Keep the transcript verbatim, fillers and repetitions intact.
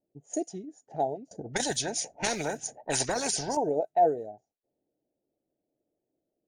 in cities, towns, villages, hamlets, as well as rural areas.